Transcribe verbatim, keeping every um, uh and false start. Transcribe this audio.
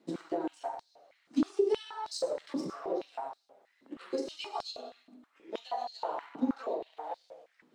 risulta una fisica sono tutte cose. Questo tipo di modalità non troppo